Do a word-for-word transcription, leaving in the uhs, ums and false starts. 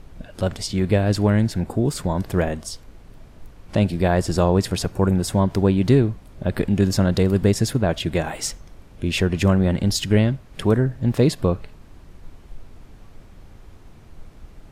I'd love to see you guys wearing some cool swamp threads. Thank you guys as always for supporting the swamp the way you do. I couldn't do this on a daily basis without you guys. Be sure to join me on Instagram, Twitter, and Facebook.